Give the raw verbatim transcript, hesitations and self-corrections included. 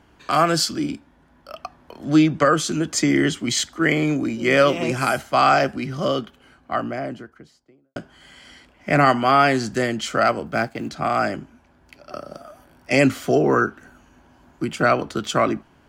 honestly, we burst into tears. We screamed, we yelled, yes. we high-fived, we hugged our manager, Christina. And our minds then traveled back in time uh, and forward. We traveled to Charlie